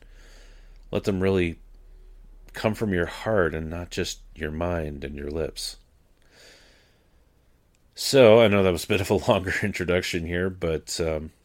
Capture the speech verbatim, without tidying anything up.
Let them really come from your heart and not just your mind and your lips. So, I know that was a bit of a longer introduction here, but um,